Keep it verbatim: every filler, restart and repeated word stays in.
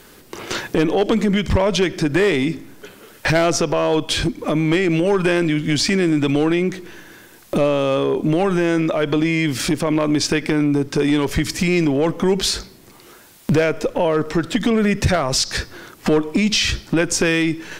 An Open Compute project today has about uh, may, more than, you, you've seen it in the morning, uh, more than, I believe, if I'm not mistaken, that uh, you know, fifteen work groups that are particularly tasked for each, let's say,